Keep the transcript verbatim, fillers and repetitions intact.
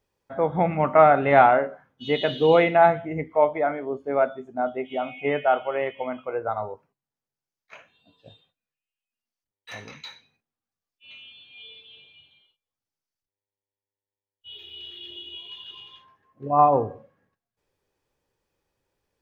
এত মোটা লেয়ার যেটা দই না কি কফি আমি বুঝতে পারতেছি না। দেখি আমি খেয়ে তারপরে কমেন্ট করে জানাবো। আচ্ছা ওয়াও